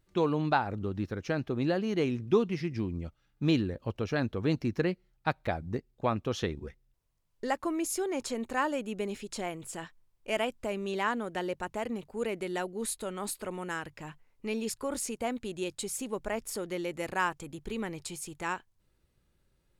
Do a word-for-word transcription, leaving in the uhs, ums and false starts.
lombardo di trecentomila lire il dodici giugno milleottocentoventitré accadde quanto segue. La Commissione Centrale di Beneficenza, eretta in Milano dalle paterne cure dell'Augusto nostro monarca, negli scorsi tempi di eccessivo prezzo delle derrate di prima necessità,